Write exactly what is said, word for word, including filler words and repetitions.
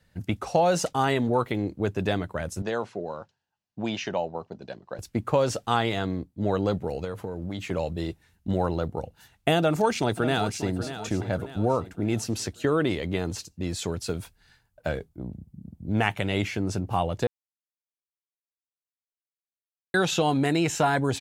Because I am working with the Democrats, therefore, we should all work with the Democrats. Because I am more liberal, therefore, we should all be more liberal. And unfortunately for now, it seems to have worked. We need some security against these sorts of uh, machinations in politics. Saw many cyber